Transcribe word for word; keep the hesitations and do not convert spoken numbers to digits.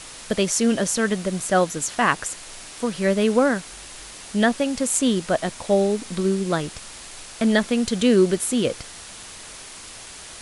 but they soon asserted themselves as facts, for here they were. Nothing to see but a cold blue light, and nothing to do but see it.